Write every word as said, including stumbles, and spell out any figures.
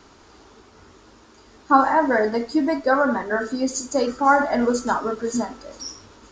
However, the Quebec government refused to take part and was not represented.